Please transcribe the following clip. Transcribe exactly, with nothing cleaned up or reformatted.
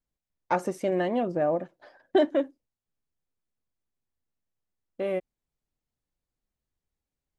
hace cien años de ahora.